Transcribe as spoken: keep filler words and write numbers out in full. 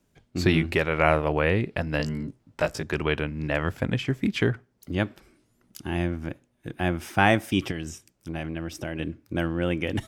So mm-hmm. you get it out of the way, and then that's a good way to never finish your feature. Yep. I have I have five features that I've never started. They're really good.